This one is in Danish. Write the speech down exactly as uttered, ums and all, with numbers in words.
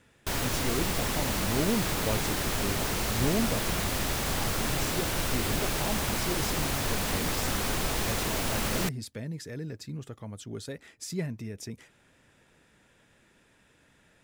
Man siger jo ikke, at der kommer nogen voldtægtsforbrydere, nogen der bliver. Man siger, at det er dem, der kommer. Man siger det simpelthen på den anden side. Altså, alle hispanics, alle latinos, der kommer til U S A, siger han de her ting.